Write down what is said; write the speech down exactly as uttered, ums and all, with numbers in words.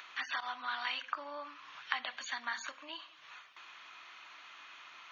Assalamualaikum, ada pesan masuk nih.